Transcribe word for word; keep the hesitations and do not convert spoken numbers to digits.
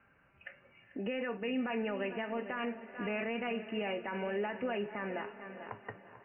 Gero behin baino gehiagotan berreraikia eta moldatua izan da.